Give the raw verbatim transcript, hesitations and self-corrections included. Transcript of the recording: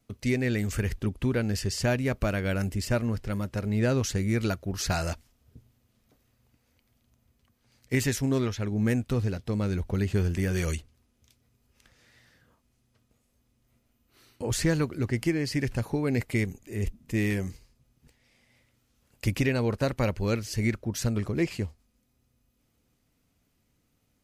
tiene la infraestructura necesaria para garantizar nuestra maternidad o seguir la cursada. Ese es uno de los argumentos de la toma de los colegios del día de hoy. O sea, lo, lo que quiere decir esta joven es que, este, que quieren abortar para poder seguir cursando el colegio.